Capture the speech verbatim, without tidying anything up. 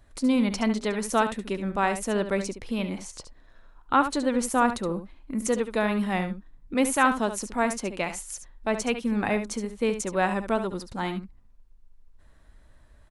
afternoon attended a recital given by a celebrated pianist. After the recital, instead of going home, Miss Southard surprised her guests by taking them over to the theatre where her brother was playing.